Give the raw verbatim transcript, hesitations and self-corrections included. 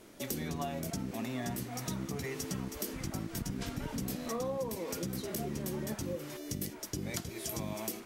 If you like onion, put it. Oh, it should be done that way. Make this one.